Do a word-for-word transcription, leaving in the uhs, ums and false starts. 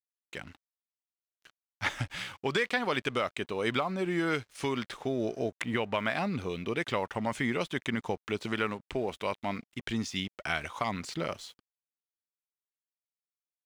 Och det kan ju vara lite bökigt då. Ibland är det ju fullt sjå och jobba med en hund. Och det är klart, har man fyra stycken i kopplet så vill jag nog påstå att man i princip är chanslös.